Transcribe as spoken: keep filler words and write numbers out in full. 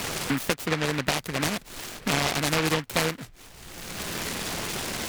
and six of them are in the back of the net. Uh, and I know we don't play